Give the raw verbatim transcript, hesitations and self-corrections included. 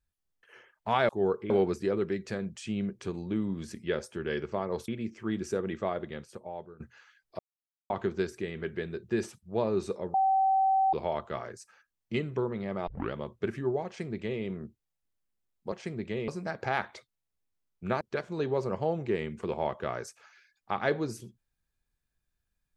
Iowa, Iowa was the other Big Ten team to lose yesterday. The final eighty-three to seventy-five against Auburn. Uh, talk of this game had been that this was a the Hawkeyes in Birmingham, Alabama. But if you were watching the game, watching the game wasn't that packed. Not definitely wasn't a home game for the Hawkeyes. I was